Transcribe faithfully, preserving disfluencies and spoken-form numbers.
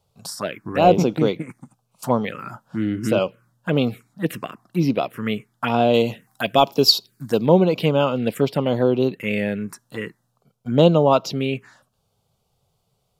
It's like, right. That's a great formula. Mm-hmm. So, I mean, it's a bop. Easy bop for me. I I bopped this the moment it came out and the first time I heard it, and it meant a lot to me.